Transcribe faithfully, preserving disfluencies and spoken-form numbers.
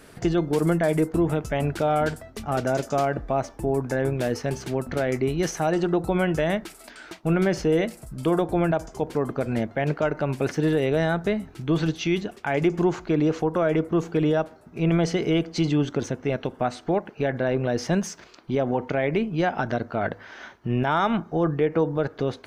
कि जो government ID proof है, पैन कार्ड, आधार card, passport, driving licence, voter ID, ये सारे जो डॉक्यूमेंट हैं उनमें से दो डॉक्यूमेंट आपको अपलोड करने हैं। पैन कार्ड कंपलसरी रहेगा यहाँ पे। दूसरी चीज़ आईडी प्रूफ के लिए, फ़ोटो आईडी प्रूफ के लिए आप इनमें से एक चीज़ यूज़ कर सकते हैं, या तो पासपोर्ट या ड्राइविंग लाइसेंस या वोटर आईडी या आधार कार्ड। नाम और डेट ऑफ बर्थ दोस्तों